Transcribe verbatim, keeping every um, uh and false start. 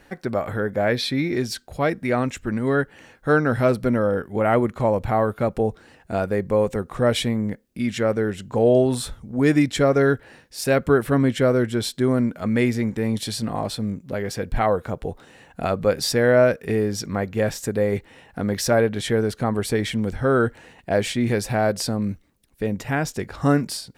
about her, guys. She is quite the entrepreneur. Her and her husband are what I would call a power couple. Uh, they both are crushing each other's goals with each other, separate from each other, just doing amazing things. Just an awesome, like I said, power couple. Uh, but Sarah is my guest today. I'm excited to share this conversation with her as she has had some fantastic hunts,